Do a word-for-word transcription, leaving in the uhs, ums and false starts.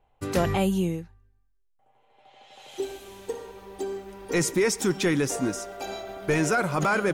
.au S B S Türkçe ilesiniz. Benzer haber ve